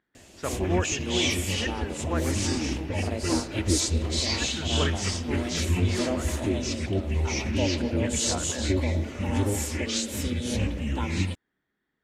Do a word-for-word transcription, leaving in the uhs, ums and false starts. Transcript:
So Court is this is what it's this is what it's supposed to feel like.